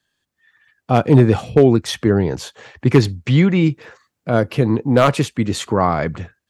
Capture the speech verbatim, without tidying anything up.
uh, into the whole experience, because beauty uh, can not just be described